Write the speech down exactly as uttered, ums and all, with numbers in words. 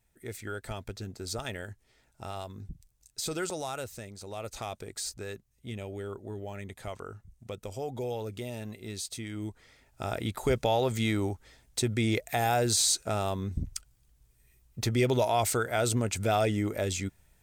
if you're a competent designer. Um, so there's a lot of things, a lot of topics that, you know, we're we're wanting to cover. But the whole goal, again, is to uh, equip all of you to be as um, to be able to offer as much value as you